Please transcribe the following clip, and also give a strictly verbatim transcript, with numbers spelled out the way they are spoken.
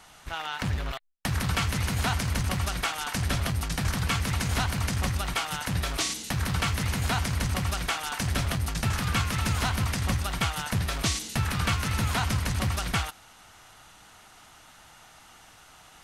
ターは先ほどのさあトップバッターは先ほどのさあトップバッターは先ほどのさあトップバッターは先ほどのさあトップバッターは先ほどのさあトップバッターは